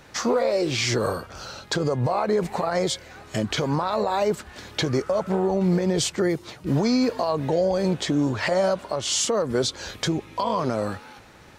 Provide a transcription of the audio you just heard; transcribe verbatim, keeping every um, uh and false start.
treasure to the body of Christ and to my life, to the Upper Room Ministry. We are going to have a service to honor